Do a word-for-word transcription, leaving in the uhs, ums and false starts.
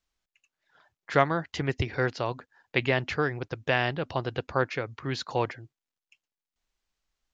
Drummer Timothy Herzog began touring with the band upon the departure of Bruce Cauldron.